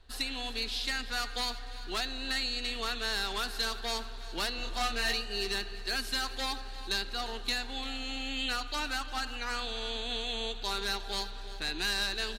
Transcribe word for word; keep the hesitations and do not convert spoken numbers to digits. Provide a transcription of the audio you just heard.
بالشفق والليل وما وسق والقمر إذا اتسق لتركبن طبقا عن طبق فما له